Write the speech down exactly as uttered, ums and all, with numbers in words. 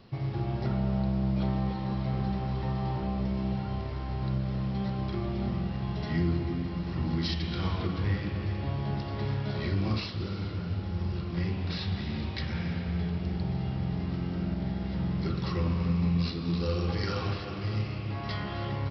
Crumbs of love you offer me